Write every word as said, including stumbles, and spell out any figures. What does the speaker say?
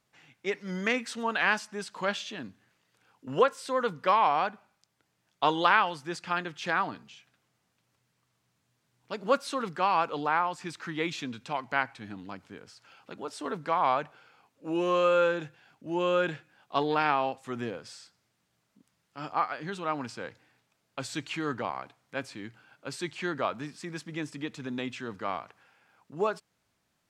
it makes one ask this question. What sort of God allows this kind of challenge? Like, what sort of God allows his creation to talk back to him like this? Like, what sort of God would, would allow for this? Uh, I, here's what I want to say. A secure God. That's who. A secure God. See, this begins to get to the nature of God. What